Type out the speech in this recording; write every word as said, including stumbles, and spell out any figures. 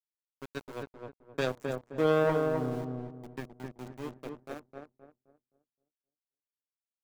faire faire sport,